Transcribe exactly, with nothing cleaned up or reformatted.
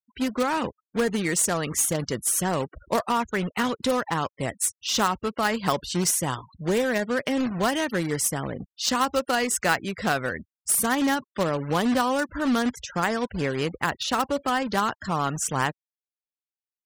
you grow. Whether you're selling scented soap or offering outdoor outfits, Shopify helps you sell. Wherever and whatever you're selling, Shopify's got you covered. Sign up for a one dollar per month trial period at shopify.com slash